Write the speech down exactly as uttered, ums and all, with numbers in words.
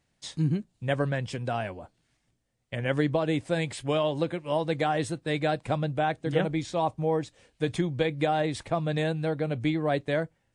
Mm-hmm. Never mentioned Iowa. And everybody thinks, well, look at all the guys that they got coming back. They're yep. going to be sophomores. The two big guys coming in, they're going to be right there.